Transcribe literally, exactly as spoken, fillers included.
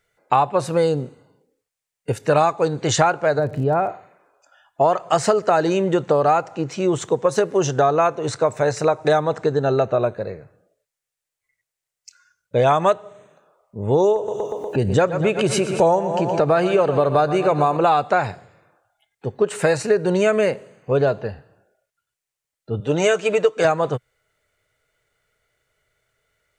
آپس میں افتراق و انتشار پیدا کیا اور اصل تعلیم جو تورات کی تھی اس کو پس پش ڈالا، تو اس کا فیصلہ قیامت کے دن اللہ تعالیٰ کرے گا۔ قیامت وہ کہ جب بھی کسی قوم کی تباہی اور بربادی کا معاملہ آتا ہے تو کچھ فیصلے دنیا میں ہو جاتے ہیں، تو دنیا کی بھی تو قیامت ہو۔